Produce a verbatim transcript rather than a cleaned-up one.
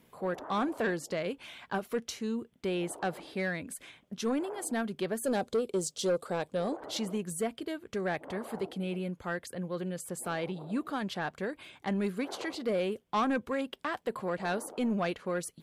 Court on Thursday uh, for two days of hearings. Joining us now to give us an update is Jill Cracknell. She's the Executive Director for the Canadian Parks and Wilderness Society Yukon chapter, and we've reached her today on a break at the courthouse in Whitehorse,